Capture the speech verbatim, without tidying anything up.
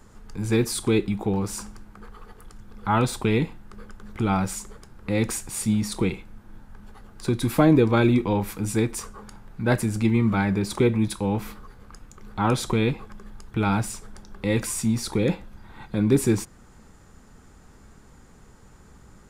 z square equals r square plus xc square. So to find the value of z, that is given by the square root of r square plus xc square, and this is